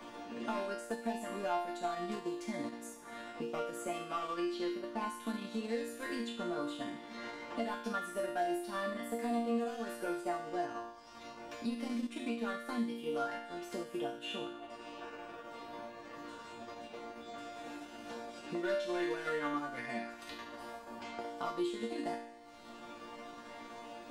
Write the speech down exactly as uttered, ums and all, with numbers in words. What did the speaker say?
Oh, it's the present we offer to our new lieutenants. We bought the same model each year for the past twenty years for each promotion. It optimizes everybody's time, and it's the kind of thing that always goes down well. You can contribute to our fund if you like. We're still a few dollars short. Congratulate Larry on my behalf. I'll be sure to do that.